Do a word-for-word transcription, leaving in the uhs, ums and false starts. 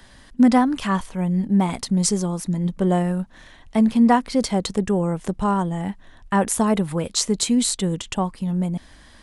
Madame Catherine met Missus Osmond below, and conducted her to the door of the parlour, outside of which the two stood talking a minute.